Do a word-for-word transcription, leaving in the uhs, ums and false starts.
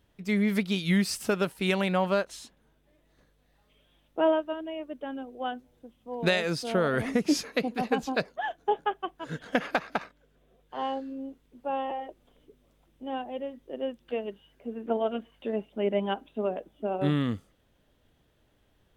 Do you ever get used to the feeling of it? Well, I've only ever done it once before. That is so. true. That's um, but no, it is it is good because there's a lot of stress leading up to it. So mm.